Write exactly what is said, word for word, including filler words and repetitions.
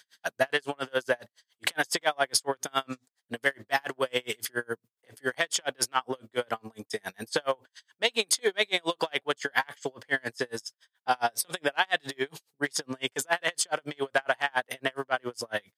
Uh, that is one of those that you kind of stick out like a sore thumb in a very bad way if your if your headshot does not look good on LinkedIn. And so making two, making it look like what your actual appearance is, uh, something that I had to do recently because I had a headshot of me without a hat, and everybody was like,